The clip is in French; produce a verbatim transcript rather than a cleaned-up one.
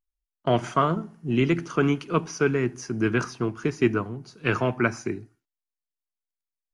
Enfin, l'électronique obsolète des versions précédentes est remplacée.